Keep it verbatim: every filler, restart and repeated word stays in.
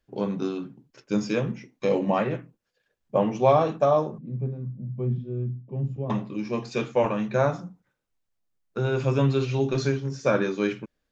onde pertencemos, que é o Maia. Vamos lá e tal, independente, depois, eh, consoante o jogo ser fora ou em casa, eh, fazemos as deslocações necessárias. Hoje, por